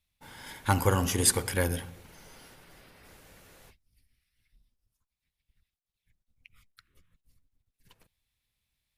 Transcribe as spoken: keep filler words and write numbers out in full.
Ancora non ci riesco a credere.